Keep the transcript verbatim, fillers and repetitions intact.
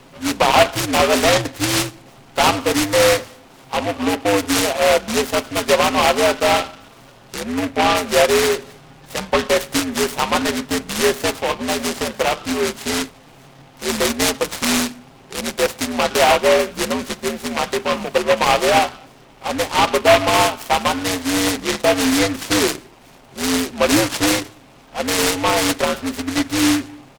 बाहर नागालैंड की काम કરીને અમુક લોકો દેશના જવાનો આવ્યા હતા એમનું પણ જ્યારે સેમ્પલ ટેસ્ટિંગ જે સામાન્ય રીતે બીએસએફ ઓર્ગેનાઇઝેશન કરાવતી હોય છે એ લઈને પછી એની ટેસ્ટિંગ માટે આગળ જેનોમ સિક્વન્સિંગ માટે પણ મોકલવામાં આવ્યા અને આ બધામાં સામાન્ય જે ડેલ્ટા વેરિયન્ટ છે એ મળ્યો છે અને એમાં એની ટ્રાન્સમિસિબિલિટી